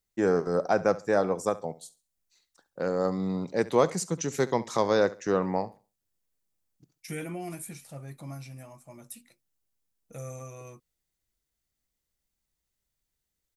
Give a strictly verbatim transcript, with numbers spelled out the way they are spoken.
euh, adapté à leurs attentes. Euh, et toi, qu'est-ce que tu fais comme travail actuellement? Actuellement, en effet, je travaille comme ingénieur informatique. Euh,